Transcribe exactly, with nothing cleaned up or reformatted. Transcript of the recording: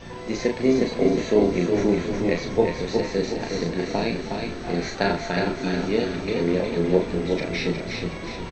Discipline also improves as work processes are simplified and staff find it easier to carry out the work instructions.